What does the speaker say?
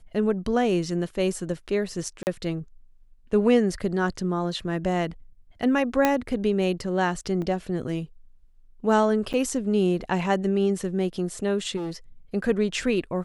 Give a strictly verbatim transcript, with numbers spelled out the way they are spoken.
and would blaze in the face of the fiercest drifting. The winds could not demolish my bed, and my bread could be made to last indefinitely, while in case of need I had the means of making snowshoes and could retreat or